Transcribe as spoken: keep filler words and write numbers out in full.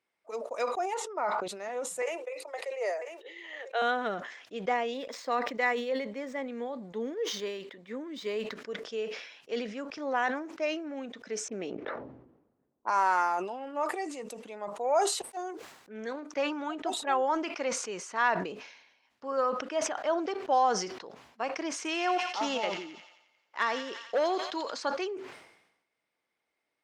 Eu, eu conheço o Marcos, né? Eu sei bem como é que ele é. Aham. E daí, só que daí ele desanimou de um jeito, de um jeito, porque ele viu que lá não tem muito crescimento. Ah, não, não acredito, prima. Poxa. Não tem muito para onde crescer, sabe? Porque assim, é um depósito. Vai crescer o quê ali? Aí, outro, só tem